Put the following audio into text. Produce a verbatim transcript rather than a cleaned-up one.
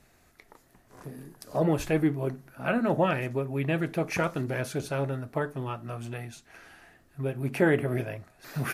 Almost everybody, I don't know why, but we never took shopping baskets out in the parking lot in those days. But we carried everything.